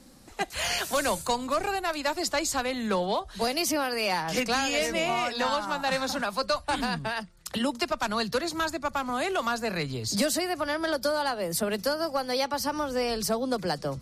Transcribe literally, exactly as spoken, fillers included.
Bueno, con gorro de Navidad está Isabel Lobo. Buenísimos días. Que claro tiene, que sí. Luego os mandaremos una foto. Look de Papá Noel. ¿Tú eres más de Papá Noel o más de Reyes? Yo soy de ponérmelo todo a la vez, sobre todo cuando ya pasamos del segundo plato.